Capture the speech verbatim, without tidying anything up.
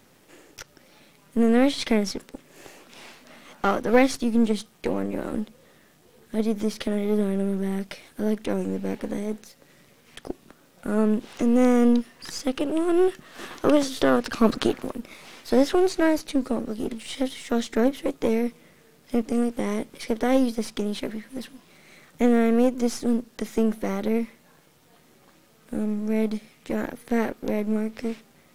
And then the rest is kind of simple. Uh, the rest you can just do on your own. I did this kind of design on the back. I like drawing the back of the heads. It's cool. Um, and then second one, I'm going to start with the complicated one. So this one's not as too complicated. You just have to draw stripes right there. Same thing like that. Except I used a skinny Sharpie for this one. And then I made this one, the thing fatter. Um, red, fat red marker.